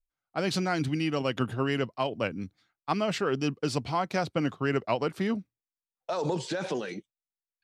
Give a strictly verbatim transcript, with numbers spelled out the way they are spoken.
I think sometimes we need a, like a creative outlet. And I'm not sure, has the podcast been a creative outlet for you? Oh, most definitely.